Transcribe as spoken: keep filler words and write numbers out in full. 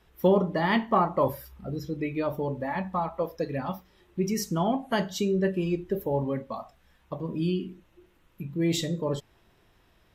For that part of, അത് ശ്രദ്ധിക്കുക, for that part of the graph which is not touching the kth forward path. അപ്പോൾ ഈ equation കുറച്ച്